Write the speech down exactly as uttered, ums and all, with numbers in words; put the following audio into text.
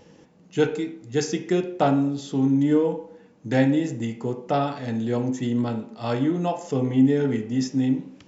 Jessica Tan Soon Neo, Denis D'Cotta and Leong Chee Mun are you not familiar with these names